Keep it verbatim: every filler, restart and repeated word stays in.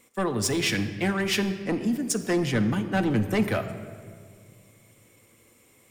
fertilization, aeration, and even some things you might not even think of.